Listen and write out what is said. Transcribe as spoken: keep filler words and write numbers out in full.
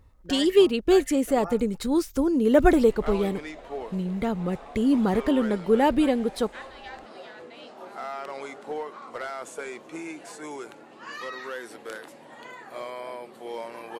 TV repair చేసే అతడిని చూస్తూ నిలబడలేకపోయాను. నిండా మట్టి, మరకలున్న గులాబీ రంగు చొక్